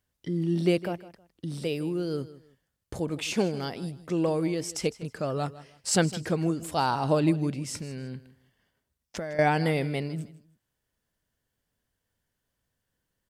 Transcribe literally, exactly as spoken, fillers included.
lækkert lavede produktioner i glorious technicolor, som de kom ud fra Hollywood i sådan fyrrerne, men